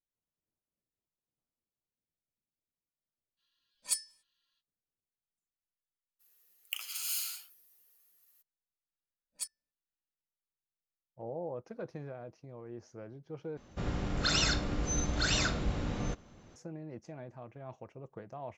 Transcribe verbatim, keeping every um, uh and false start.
哦，这个听起来挺有意思的，就就是森林里建了一条这样火车的轨道。